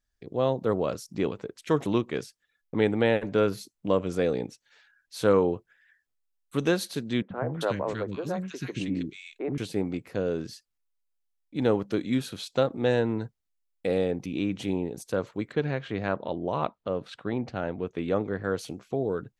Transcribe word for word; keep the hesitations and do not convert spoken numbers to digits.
Well, there was. Deal with it. It's George Lucas. I mean, the man does love his aliens. So for this to do time travel, I was like, this actually could be interesting because, you know, with the use of stuntmen and de-aging and stuff, we could actually have a lot of screen time with the younger Harrison Ford